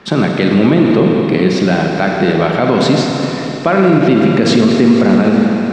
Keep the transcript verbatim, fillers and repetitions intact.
en aquel momento, que es la T A C de baja dosis, para la identificación temprana